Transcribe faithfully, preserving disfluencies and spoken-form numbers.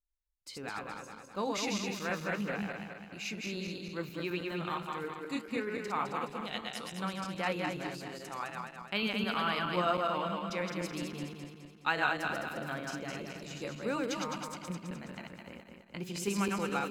Two hours. Goals shouldn't be forever anyway. You should be reviewing them after a good period of time. We're looking at sort of ninety days of time. Anything that I work on during this meeting, I like to work for ninety days because you get a real chance to implement it. And if you see my thought about